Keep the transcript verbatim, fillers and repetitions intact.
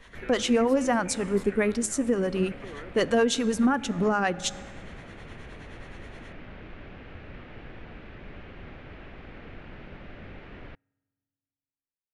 but she always answered with the greatest civility that though she was much obliged,